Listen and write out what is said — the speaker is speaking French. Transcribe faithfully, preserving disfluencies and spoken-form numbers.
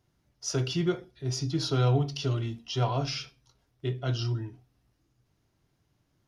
Saqib est situé sur la route qui relie Jerash et Ajloun.